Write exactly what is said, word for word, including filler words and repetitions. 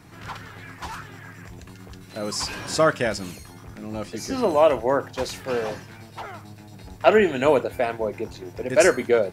That was sarcasm. I don't know if you This could... is a lot of work just for... I don't even know what the fanboy gives you, but it it's, better be good.